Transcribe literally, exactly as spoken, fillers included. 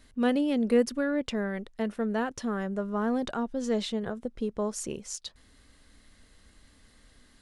Money and goods were returned, and from that time the violent opposition of the people ceased.